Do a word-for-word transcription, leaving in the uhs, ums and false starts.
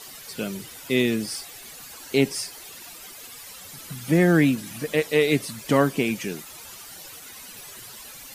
system is it's very it's Dark Ages.